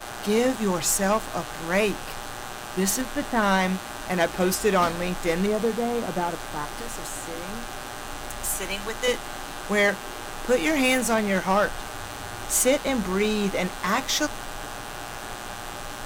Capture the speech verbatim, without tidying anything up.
Give yourself a break. This is the time, and I posted on LinkedIn the other day about a practice of sitting, sitting with it, where put your hands on your heart. Sit and breathe and actually